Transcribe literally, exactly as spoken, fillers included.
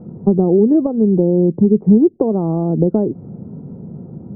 아, 나 오늘 봤는데 되게 재밌더라. 내가